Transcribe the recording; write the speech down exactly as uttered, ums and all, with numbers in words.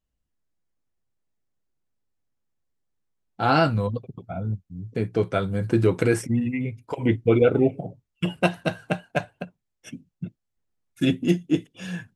Ah, no, totalmente, totalmente. Yo crecí con Victoria Rufo. Sí.